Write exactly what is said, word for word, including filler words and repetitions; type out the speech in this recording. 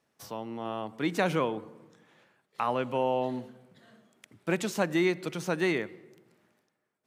Som príťažou. Alebo prečo sa deje to, čo sa deje?